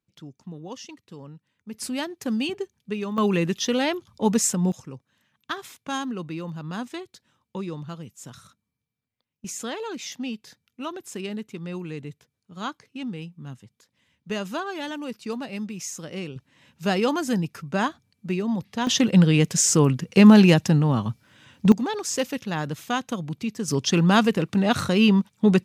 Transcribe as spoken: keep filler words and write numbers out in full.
כמו וושינגטון, מצוין תמיד ביום ההולדת שלהם או בסמוך לו. אף פעם לא ביום המוות או יום הרצח. ישראל הרשמית לא מציינת ימי הולדת, רק ימי מוות. בעבר היה לנו את יום האם בישראל, והיום הזה נקבע ביום מותה של הנריאטה סולד, אם עליית הנוער. דוגמה נוספת להעדפה התרבותית הזאת של מוות על פני החיים הוא